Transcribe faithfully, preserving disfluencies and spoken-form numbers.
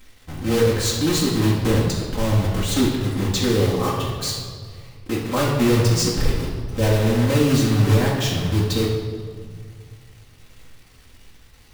were exclusively bent upon the pursuit of material objects, it might be anticipated that an amazing reaction would take